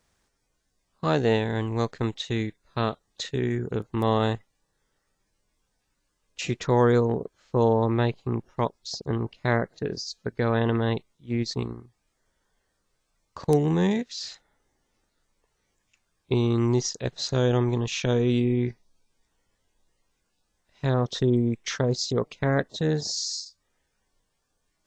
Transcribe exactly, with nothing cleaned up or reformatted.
Hi there, and welcome to part two of my tutorial for making props and characters for GoAnimate using Cool Moves. In this episode I'm going to show you how to trace your characters